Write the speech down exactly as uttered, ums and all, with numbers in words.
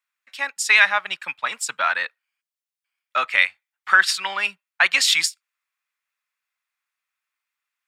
I can't say I have any complaints about it. Okay, personally, I guess she's...